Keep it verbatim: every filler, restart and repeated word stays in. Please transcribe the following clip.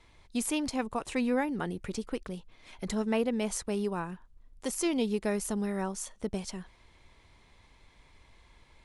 You seem to have got through your own money pretty quickly, and to have made a mess where you are. The sooner you go somewhere else, the better.